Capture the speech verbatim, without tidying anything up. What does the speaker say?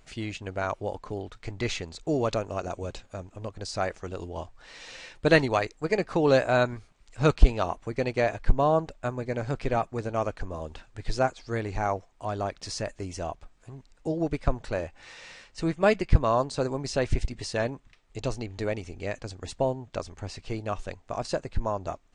confusion about what are called conditions. Oh, I don't like that word. Um, I'm not going to say it for a little while. But anyway, we're going to call it um, hooking up. We're going to get a command and we're going to hook it up with another command, because that's really how I like to set these up. And all will become clear. So we've made the command so that when we say fifty percent, it doesn't even do anything yet. It doesn't respond, doesn't press a key, nothing. But I've set the command up.